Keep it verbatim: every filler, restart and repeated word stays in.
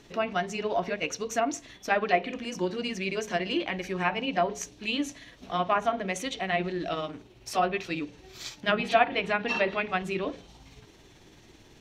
zero point one zero of your textbook sums. So I would like you to please go through these videos thoroughly, and if you have any doubts, please uh, pass on the message and I will um, solve it for you. Now we start with example twelve point one zero.